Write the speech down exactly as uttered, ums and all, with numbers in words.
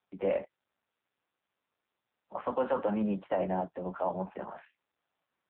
いて、そこちょっと見に行きたいなって僕は思ってます。